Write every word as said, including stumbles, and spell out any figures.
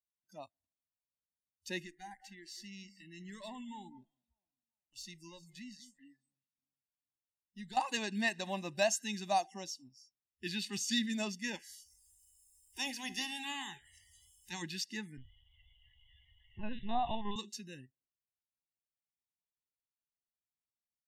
cup. Take it back to your seat, and in your own moment, receive the love of Jesus for you. You got to admit that one of the best things about Christmas is just receiving those gifts. Things we didn't earn, that were just given. Let it not overlook today.